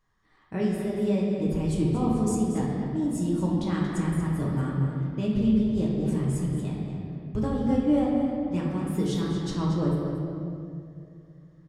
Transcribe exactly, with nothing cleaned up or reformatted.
而以色列也采取报复性的密集轰炸加萨走廊，连平民也无法幸免。不到一个月，两方死伤超过